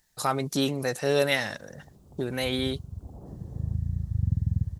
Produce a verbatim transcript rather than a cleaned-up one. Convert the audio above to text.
ความเป็นจริงแต่เธอเนี่ยอยู่ใน